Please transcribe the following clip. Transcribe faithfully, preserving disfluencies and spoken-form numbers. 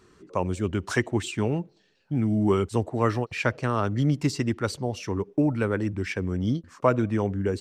Par mesure de précaution, nous euh, encourageons chacun à limiter ses déplacements sur le haut de la vallée de Chamonix. Pas de déambulation.